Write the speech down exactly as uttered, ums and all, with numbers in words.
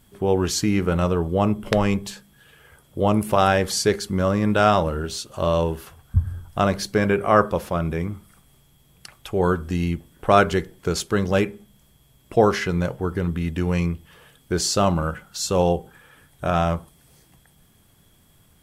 will receive another one point one five six million dollars of unexpended ARPA funding toward the project, the Spring Lake portion that we're going to be doing this summer. So uh,